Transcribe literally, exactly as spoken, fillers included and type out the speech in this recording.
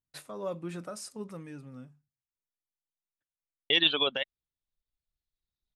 Você falou, a bruxa tá solta mesmo, né? Ele jogou dez.